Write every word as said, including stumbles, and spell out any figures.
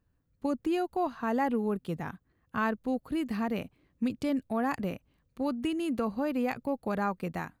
ᱯᱟᱹᱛᱭᱟᱹᱣ ᱠᱚ ᱦᱟᱞᱟ ᱨᱩᱣᱟᱹᱲ ᱠᱮᱫᱟ ᱟᱨ ᱯᱩᱠᱷᱨᱤ ᱫᱷᱟᱨᱮ ᱢᱤᱫᱴᱟᱝ ᱚᱲᱟᱜ ᱨᱮ ᱯᱚᱫᱫᱤᱱᱤ ᱫᱚᱦᱚᱭ ᱨᱮᱭᱟᱜ ᱠᱚ ᱠᱚᱨᱟᱣ ᱠᱮᱫᱟ ᱾